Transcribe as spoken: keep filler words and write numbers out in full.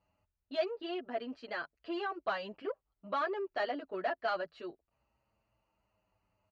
ఎన్ ఏ భరించిన ఖియామ్ పాయింట్లు బాణం తలలు కూడా కావచ్చు.